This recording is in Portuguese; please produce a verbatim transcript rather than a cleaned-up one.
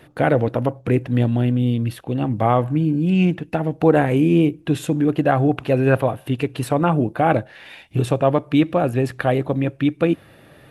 Cara, eu voltava preto, minha mãe me, me esculhambava. Menino, tu tava por aí, tu sumiu aqui da rua, porque às vezes ela falava, fica aqui só na rua. Cara, eu soltava pipa, às vezes caía com a minha pipa